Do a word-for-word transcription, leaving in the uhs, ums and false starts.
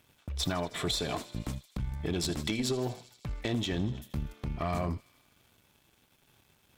It's now up for sale. It is a diesel engine, um,